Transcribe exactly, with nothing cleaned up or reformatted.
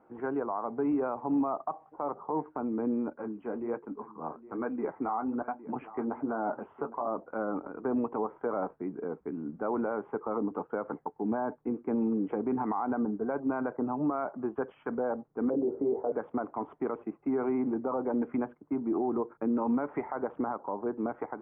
الجالية العربية هم أكثر خوفا من الجاليات الأخرى. تملي إحنا عندنا مشكلة، نحن الثقة غير متوفرة في في الدولة، الثقة غير متوفرة في الحكومات، يمكن جايبينها معانا من بلادنا، لكن هم بالذات الشباب تملي في حاجة اسمها الكونسبيراسي ثيوري، لدرجة إن في ناس كتير بيقولوا إنه ما في حاجة اسمها كوفيد، ما في حاجة